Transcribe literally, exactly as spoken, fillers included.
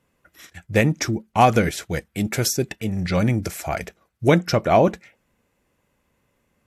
Then two others were interested in joining the fight. One dropped out